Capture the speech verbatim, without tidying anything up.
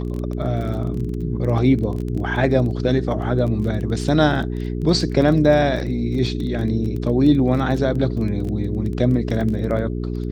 آآ رهيبة وحاجة مختلفة وحاجة منبهرة، بس أنا بُص الكلام ده يش يعني طويل وأنا عايز أقابلك ون و ونكمّل كلامنا، إيه رأيك؟